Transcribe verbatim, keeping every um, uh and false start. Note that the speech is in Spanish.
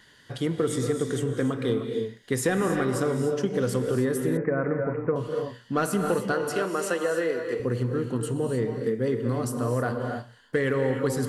Quien, pero sí siento que es un tema que, que se ha normalizado mucho y que las autoridades tienen que darle un poquito más importancia, más allá de, de por ejemplo, el consumo de, de vape, ¿no? Hasta ahora. Pero pues